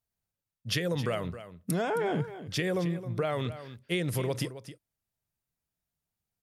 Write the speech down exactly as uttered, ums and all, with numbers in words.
Jaylen Brown. Brown. Ah. Jaylen Brown. Brown. Eén voor wat hij